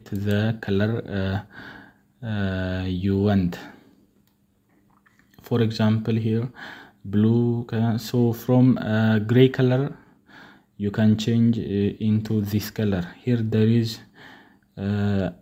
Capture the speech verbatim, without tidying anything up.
the color uh, uh, you want. For example, here blue. So from uh, gray color you can change uh, into this color. Here there is uh,